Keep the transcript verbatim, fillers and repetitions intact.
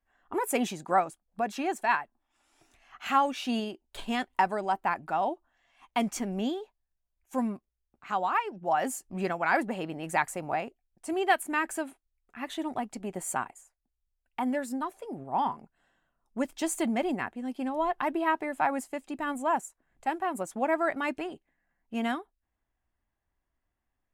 I'm not saying she's gross, but she is fat. How she can't ever let that go. And to me, from how I was, you know, when I was behaving the exact same way, to me that smacks of, I actually don't like to be this size. And there's nothing wrong with just admitting that. Being like, you know what? I'd be happier if I was fifty pounds less, ten pounds less, whatever it might be, you know?